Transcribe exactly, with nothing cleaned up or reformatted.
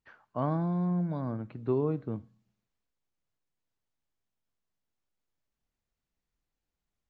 Ah, mano, que doido.